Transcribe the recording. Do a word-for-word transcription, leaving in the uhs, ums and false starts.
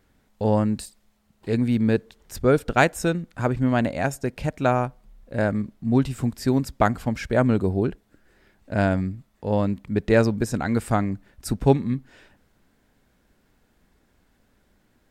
Und irgendwie mit zwölf, dreizehn habe ich mir meine erste Kettler ähm, Multifunktionsbank vom Sperrmüll geholt ähm, und mit der so ein bisschen angefangen zu pumpen.